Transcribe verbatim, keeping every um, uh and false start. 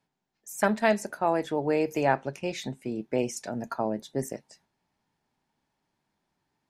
Sometimes a college will waive the application fee based on the college visit.